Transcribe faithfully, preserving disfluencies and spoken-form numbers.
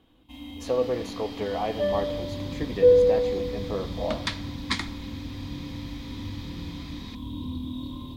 Celebrated sculptor Ivan Marcos contributed a statue of Emperor Paul.